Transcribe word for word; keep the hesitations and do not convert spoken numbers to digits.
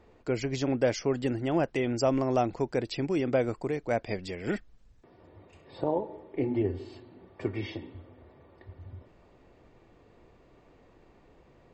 个日用的说进娘话对咱们lang ko ker chimbu yamba ga kure kwa phevjir. So India's tradition